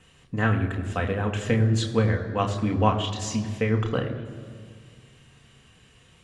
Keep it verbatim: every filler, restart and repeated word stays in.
Now you can fight it out fair and square, whilst we watch to see fair play.